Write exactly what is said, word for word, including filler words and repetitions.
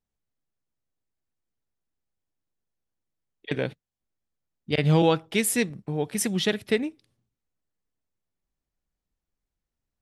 ايه ده؟ يعني هو كسب هو كسب وشارك تاني؟